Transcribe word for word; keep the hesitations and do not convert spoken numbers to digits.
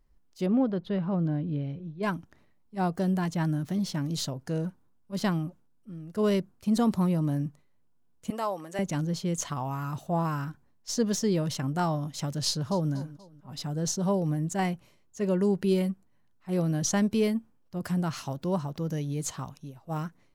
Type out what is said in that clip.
节目的最后呢，也一样要跟大家呢分享一首歌。我想嗯，各位听众朋友们听到我们在讲这些草啊花啊，是不是有想到小的时候呢？小的时候我们在这个路边还有呢山边都看到好多好多的野草野花，